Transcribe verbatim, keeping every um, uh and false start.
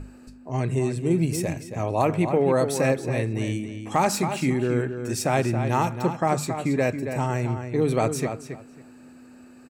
on his movie set. Now, a lot of people were upset when the prosecutor decided not to prosecute at the time. I think it was about six.